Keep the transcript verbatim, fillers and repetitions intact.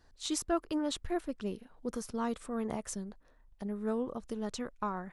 She spoke English perfectly, with a slight foreign accent and a roll of the letter R.